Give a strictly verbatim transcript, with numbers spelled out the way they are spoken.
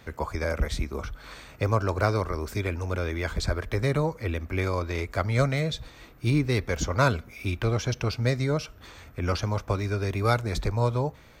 recogida de residuos. Hemos logrado reducir el número de viajes a vertedero, el empleo de camiones y de personal, y todos estos medios los hemos podido derivar de este modo